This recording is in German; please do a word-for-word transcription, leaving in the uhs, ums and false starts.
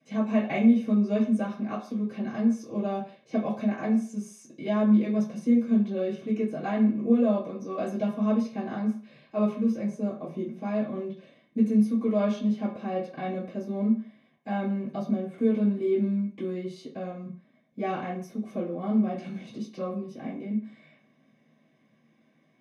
Ich habe halt eigentlich von solchen Sachen absolut keine Angst oder ich habe auch keine Angst, dass ja, mir irgendwas passieren könnte. Ich fliege jetzt allein in Urlaub und so. Also davor habe ich keine Angst, aber Verlustängste auf jeden Fall. Und mit den Zuggeräuschen, ich habe halt eine Person ähm, aus meinem früheren Leben durch ähm, ja, einen Zug verloren. Weiter möchte ich darauf nicht eingehen.